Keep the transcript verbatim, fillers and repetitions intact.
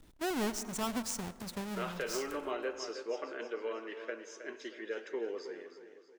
Nach der Nullnummer letztes Wochenende wollen die Fans endlich wieder Tore sehen.